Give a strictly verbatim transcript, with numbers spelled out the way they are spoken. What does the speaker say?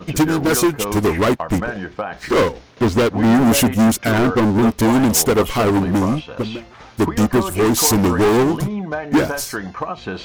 Continue message to the right people. So, does that mean we should use Ant on LinkedIn instead of hiring me, the, the deepest voice in the world? Yes.